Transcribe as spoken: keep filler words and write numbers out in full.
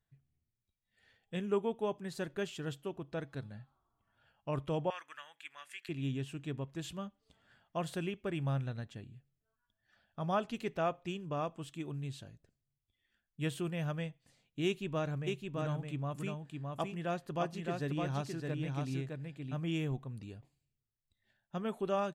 ان لوگوں کو اپنے سرکش رستوں کو ترک کرنا ہے اور توبہ اور گناہوں کی معافی کے لیے یسوع کے بپتسمہ اور صلیب پر ایمان لانا چاہیے۔ اعمال کی کتاب تین باب اس کی انیس آیت۔ یسوع نے ہمیں ایک ہی بار ہمیں ایک ہی بار ہمیں کی معافی اپنی راست بازی کے ذریعے حاصل کرنے کے لیے ہمیں یہ حکم دیا۔ ہمیں خدا